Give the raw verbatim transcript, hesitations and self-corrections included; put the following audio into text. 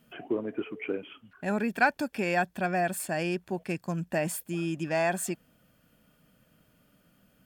sicuramente successo. È un ritratto che attraversa epoche e contesti diversi.